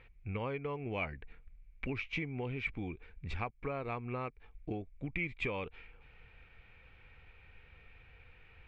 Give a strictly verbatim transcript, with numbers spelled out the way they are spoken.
নয় নং ওয়ার্ড পশ্চিম মহেশপুর ঝাপড়া রামনাথ ও কুটিরচর